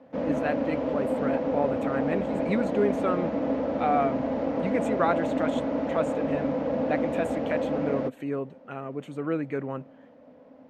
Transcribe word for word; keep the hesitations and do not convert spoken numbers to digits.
is that big play threat all the time. And he's, he was doing some, uh, you can see Rodgers trust, trust in him. That contested catch in the middle of the field, uh, which was a really good one.